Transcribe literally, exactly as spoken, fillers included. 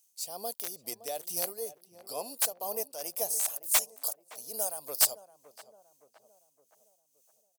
कक्षामा केही विद्यार्थीहरूले गम चपाउने तरिका साच्चै कति नराम्रो छ।